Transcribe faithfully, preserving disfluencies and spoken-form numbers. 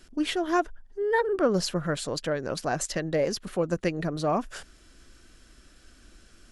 We shall have numberless rehearsals during those last ten days before the thing comes off.